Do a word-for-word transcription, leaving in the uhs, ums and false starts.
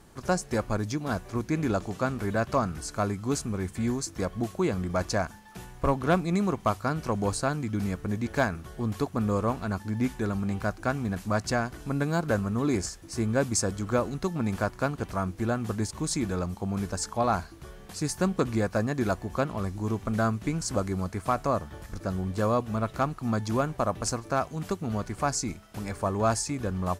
serta setiap hari Jumat rutin dilakukan readathon sekaligus mereview setiap buku yang dibaca. Program ini merupakan terobosan di dunia pendidikan untuk mendorong anak didik dalam meningkatkan minat baca, mendengar, dan menulis, sehingga bisa juga untuk meningkatkan keterampilan berdiskusi dalam komunitas sekolah. Sistem kegiatannya dilakukan oleh guru pendamping sebagai motivator, bertanggung jawab merekam kemajuan para peserta untuk memotivasi, mengevaluasi, dan melaporkan